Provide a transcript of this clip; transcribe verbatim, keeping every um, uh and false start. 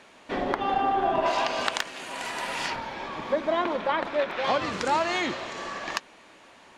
Pojď bránu, tak, pojď bránu. Hodí z brány!